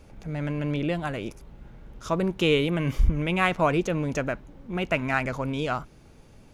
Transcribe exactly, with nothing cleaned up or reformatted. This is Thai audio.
ทำไมมันมันมีเรื่องอะไรอีกเขาเป็นเกย์ที่มันมันไม่ง่ายพอที่จะมึงจะแบบไม่แต่งงานกับคนนี้เหรอ